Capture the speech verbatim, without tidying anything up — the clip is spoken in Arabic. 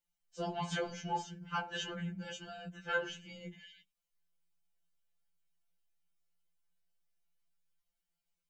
صوص مصر محدش ما بيبقاش ما تفهمش فيه.